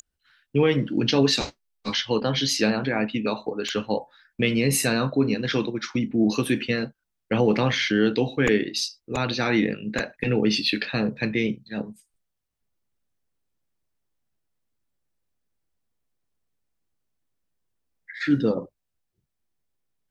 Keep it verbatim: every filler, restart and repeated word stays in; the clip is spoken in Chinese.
因为你我知道我小小时候，当时《喜羊羊》这个 I P 比较火的时候，每年喜羊羊过年的时候都会出一部贺岁片，然后我当时都会拉着家里人带跟着我一起去看看电影这样子。是的，